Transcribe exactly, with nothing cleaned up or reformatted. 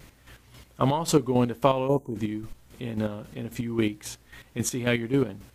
I'm also going to follow up with you in, uh, in a few weeks and see how you're doing.